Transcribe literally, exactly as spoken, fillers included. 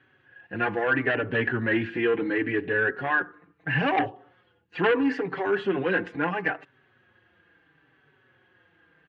and I've already got a Baker Mayfield and maybe a Derek Carr. Hell, throw me some Carson Wentz. Now I got